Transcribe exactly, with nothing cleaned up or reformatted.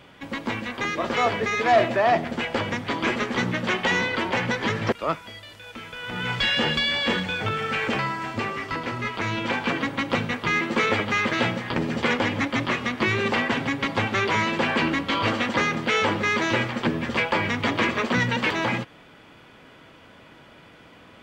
Способны играть, да? Что?